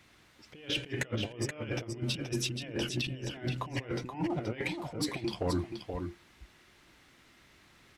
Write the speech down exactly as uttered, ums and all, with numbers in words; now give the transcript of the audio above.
P H P Code Browser est un outil destiné à être utilisé conjointement avec CrossControl.